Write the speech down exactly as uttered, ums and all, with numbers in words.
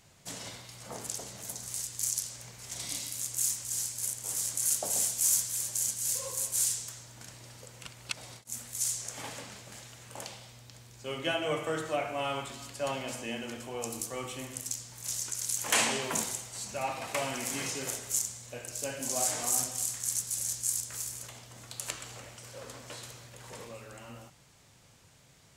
So we've gotten to our first black line, which is telling us the end of the coil is approaching. We'll stop applying adhesive at the second black line. Coil that around.